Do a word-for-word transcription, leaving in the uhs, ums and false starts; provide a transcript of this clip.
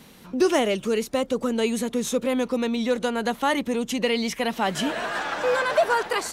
Dov'era il tuo rispetto quando hai usato il suo premio come miglior donna d'affari per uccidere gli scarafaggi? Non avevo altra